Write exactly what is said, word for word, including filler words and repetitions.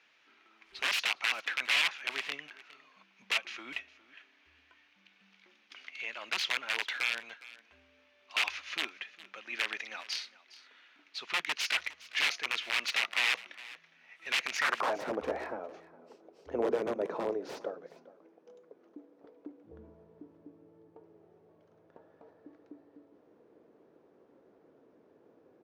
So I stopped. I turned off everything but food. And on this one, I will turn off food, but leave everything else. So food gets stuck just in this one stockpile, and I can see how much I have, and whether or not my colony is starving.